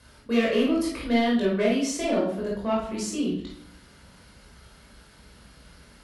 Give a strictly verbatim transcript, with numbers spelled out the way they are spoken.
we are able to command a ready sale for the cloth received.